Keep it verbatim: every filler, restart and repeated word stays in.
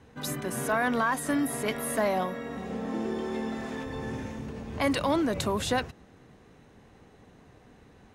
The Søren Larsen sets sail. And on the tall ship,